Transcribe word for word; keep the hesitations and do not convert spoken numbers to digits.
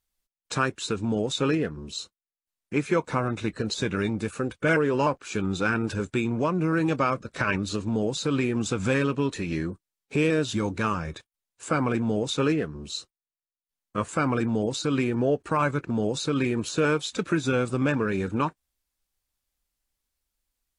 Types of mausoleums. If you're currently considering different burial options and have been wondering about the kinds of mausoleums available to you, here's your guide. Family mausoleums. A family mausoleum or private mausoleum serves to preserve the memory of not